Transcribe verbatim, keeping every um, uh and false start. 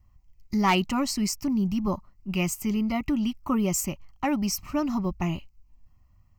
লাইটৰ ছুইচটো নিদিব। গেছ চিলিণ্ডাৰটো লিক কৰি আছে আৰু বিস্ফোৰণ হ'ব পাৰে।